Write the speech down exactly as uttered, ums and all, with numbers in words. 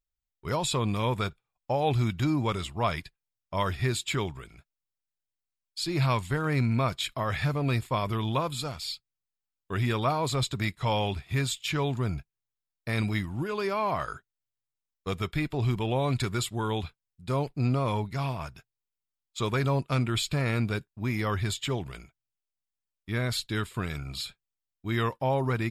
We also know that all who do what is right are his children. See how very much our Heavenly Father loves us, for he allows us to be called his children, and we really are. But the people who belong to this world don't know God, so they don't understand that we are his children. Yes, dear friends, we are already